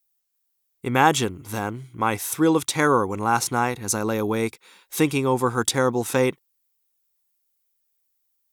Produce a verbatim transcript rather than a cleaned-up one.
Imagine, then, my thrill of terror when last night, as I lay awake, thinking over her terrible fate,